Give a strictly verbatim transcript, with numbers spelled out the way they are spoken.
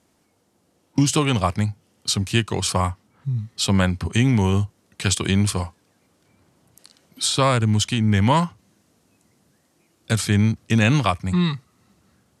udstukket en retning, som Kierkegaards far, mm. som man på ingen måde kan stå inden for, så er det måske nemmere at finde en anden retning. Mm.